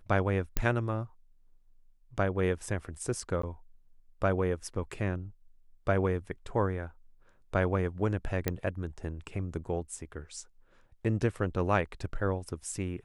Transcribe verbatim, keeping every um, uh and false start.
by way of Panama, by way of San Francisco, by way of Spokane, by way of Victoria, by way of Winnipeg and Edmonton came the gold seekers, indifferent alike to perils of sea